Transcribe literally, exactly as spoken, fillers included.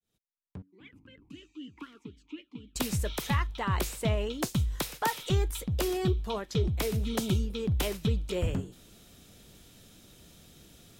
To subtract, I say, but it's important and you need it every day.